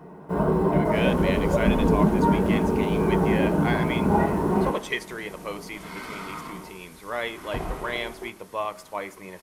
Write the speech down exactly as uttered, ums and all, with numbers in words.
Doing good, man. Excited to talk this weekend's game with you. I, I mean, so much history in the postseason between these two teams, right? Like the Rams beat the Bucs twice in the N F L.